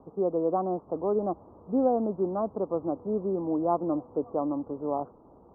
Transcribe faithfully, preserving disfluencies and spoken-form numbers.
dve hiljade jedanaeste. godine bila je među najprepoznatljivijim u javnom specijalnom tužilaštvu.